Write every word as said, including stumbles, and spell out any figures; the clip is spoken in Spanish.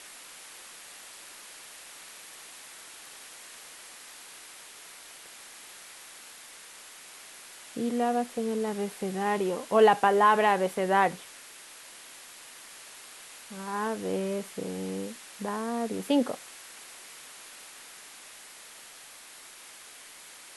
Y la base en el abecedario o la palabra abecedario. Abecedario. Cinco.